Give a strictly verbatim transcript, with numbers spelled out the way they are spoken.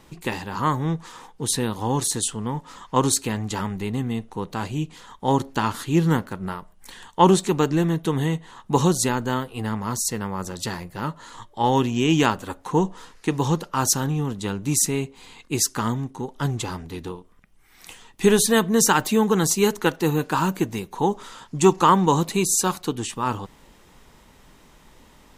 کہہ رہا ہوں اسے غور سے سنو اور اس کے انجام دینے میں کوتاہی اور تاخیر نہ کرنا، اور اس کے بدلے میں تمہیں بہت زیادہ انعامات سے نوازا جائے گا۔ اور یہ یاد رکھو کہ بہت آسانی اور جلدی سے اس کام کو انجام دے دو۔ پھر اس نے اپنے ساتھیوں کو نصیحت کرتے ہوئے کہا کہ دیکھو، جو کام بہت ہی سخت و دشوار ہو